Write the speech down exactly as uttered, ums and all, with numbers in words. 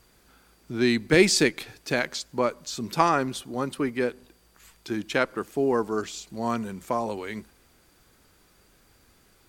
the basic text, but sometimes once we get to chapter four, verse one and following,